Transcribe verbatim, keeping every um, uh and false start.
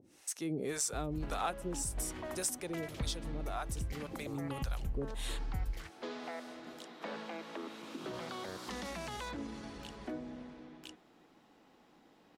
Asking is um, the artist, just getting information from other artists is what made me know that I'm good.